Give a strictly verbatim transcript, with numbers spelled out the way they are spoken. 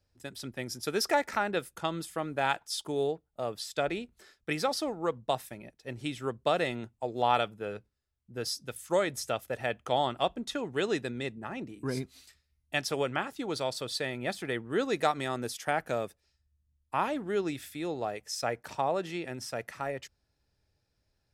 th- some things. And so this guy kind of comes from that school of study, but he's also rebuffing it. And he's rebutting a lot of the the, the Freud stuff that had gone up until really the mid nineties. Right. And so what Matthew was also saying yesterday really got me on this track of, I really feel like psychology and psychiatry